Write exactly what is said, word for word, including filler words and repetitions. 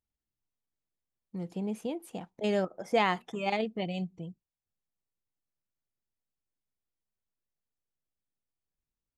No tiene ciencia, pero, o sea, queda diferente.